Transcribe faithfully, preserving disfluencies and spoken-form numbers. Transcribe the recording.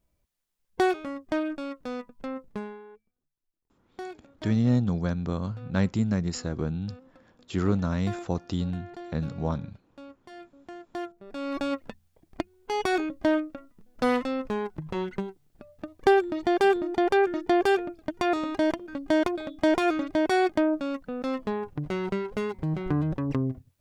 twenty-ninth November nineteen ninety-seven, zero nine fourteen and one.